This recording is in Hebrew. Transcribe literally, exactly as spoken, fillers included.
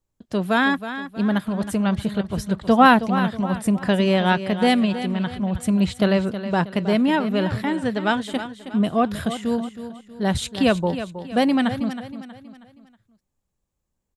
טובה, אם אנחנו רוצים להמשיך לפוסט-דוקטורט, אם אנחנו רוצים קריירה אקדמית, אם אנחנו רוצים להשתלב באקדמיה, ולכן זה דבר שמאוד חשוב להשקיע בו. בין אם אנחנו...